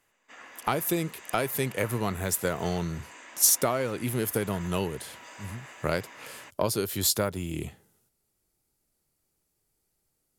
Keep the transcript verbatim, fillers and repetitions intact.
I think I think everyone has their own style, even if they don't know it, mm-hmm. right? Also, if you study